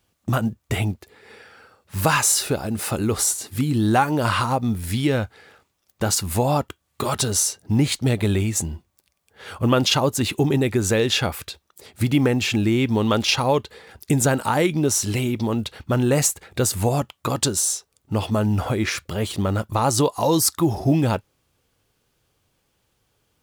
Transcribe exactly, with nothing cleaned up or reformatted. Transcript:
Man denkt, was für ein Verlust, wie lange haben wir das Wort Gottes nicht mehr gelesen? Und man schaut sich um in der Gesellschaft, wie die Menschen leben, und man schaut in sein eigenes Leben und man lässt das Wort Gottes nochmal neu sprechen. Man war so ausgehungert